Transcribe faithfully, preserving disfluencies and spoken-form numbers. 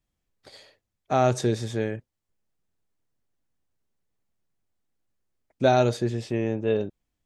Ah, sí, sí, sí. Claro, sí, sí, sí.